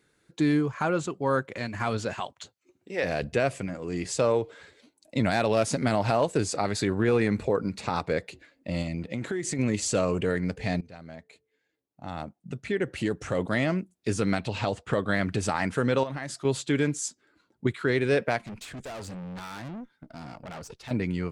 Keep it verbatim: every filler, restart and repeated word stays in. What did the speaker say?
do? How does it work? And how has it helped? Yeah, definitely. So, you know, adolescent mental health is obviously a really important topic, and increasingly so during the pandemic. Uh, the peer-to-peer program is a mental health program designed for middle and high school students. We created it back in two thousand nine uh, when I was attending U of